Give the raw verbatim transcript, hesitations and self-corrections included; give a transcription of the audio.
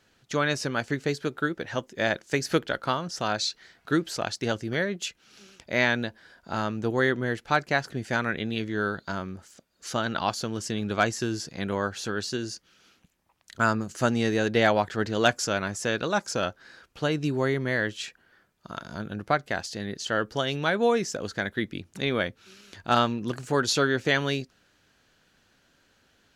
Join us in my free Facebook group at health at facebook.com slash group slash The Healthy Marriage. And um, the Warrior Marriage Podcast can be found on any of your um, f- fun, awesome listening devices and or services. Um, funny, the other day I walked over to Alexa and I said, Alexa, play the Warrior Marriage uh, under podcast. And it started playing my voice. That was kind of creepy. Anyway, um, looking forward to serve your family.